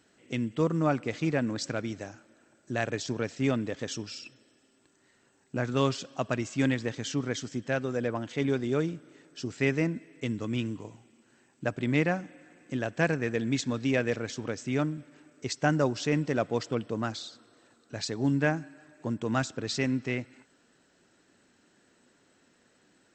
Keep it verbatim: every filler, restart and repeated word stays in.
en torno al que gira nuestra vida, la resurrección de Jesús. Las dos apariciones de Jesús resucitado del Evangelio de hoy suceden en domingo. La primera, en la tarde del mismo día de resurrección, estando ausente el apóstol Tomás. La segunda, con Tomás presente